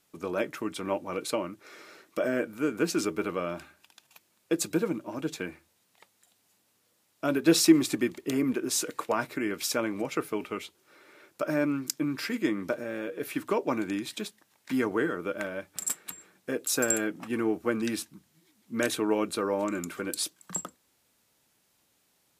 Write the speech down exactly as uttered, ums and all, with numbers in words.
the electrodes are not while it's on. But uh, th this is a bit of a, it's a bit of an oddity. And it just seems to be aimed at this quackery of selling water filters. But um, intriguing, but uh, if you've got one of these, just be aware that uh, it's, uh, you know, when these metal rods are on and when it's